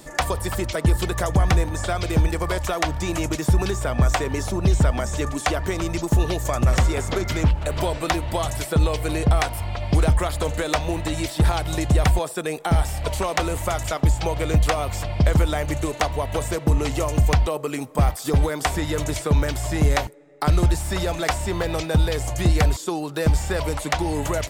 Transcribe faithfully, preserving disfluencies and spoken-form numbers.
forty feet I get for the Kawam name, some of them never better with Dini, but the Sumini Sama say, me soon in Sama say, Busia Penny, Nibu Fan, and C S Big a bubbly boss, it's a lovely art. Would have crashed on Bella Mundi if she had Lydia forcing ass. A troubling fact, I be smuggling drugs. Every line be dope up, what possible young for double impacts. Yo M C and be some M C, eh? I know they see I'm like semen on the lesbian. Sold them seven to go rep